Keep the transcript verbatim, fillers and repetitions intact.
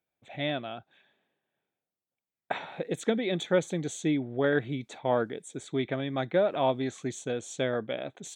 Hannah. It's going to be interesting to see where he targets this week. I mean, my gut obviously says Sarah Beth.